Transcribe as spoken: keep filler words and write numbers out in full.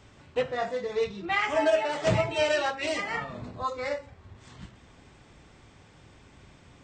ते पैसे देवेगी, तो मेरे पैसे कब दे रहे वापिस? ओके